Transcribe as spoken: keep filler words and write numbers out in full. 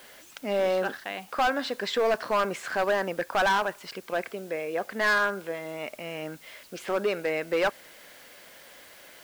כל מה שקשור לתחום המסחרי, אני בכל הארץ, יש לי פרויקטים ביוקנעם ומשרדים ביוקנעם.